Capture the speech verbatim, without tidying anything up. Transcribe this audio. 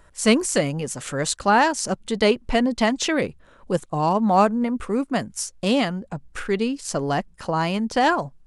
Sing Sing is a first-class, up-to-date penitentiary with all modern improvements and a pretty select clientele.